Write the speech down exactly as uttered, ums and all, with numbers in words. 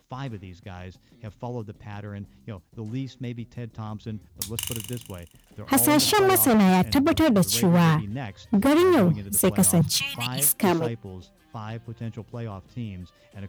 five of these guys have followed the pattern. You know, the least maybe Ted Thompson, but let's put it this way. Hasashen masana ya tabbatar da cewa garin yau sai kasance da iska mai five potential playoff teams, and